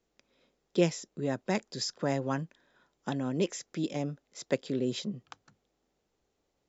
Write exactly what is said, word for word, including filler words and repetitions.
guess we're back to square one on our next P M speculation